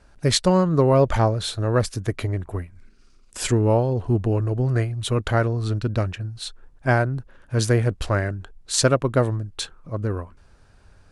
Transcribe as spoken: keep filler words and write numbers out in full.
They stormed the royal palace and arrested the king and queen, threw all who bore noble names or titles into dungeons, and, as they had planned, set up a government of their own.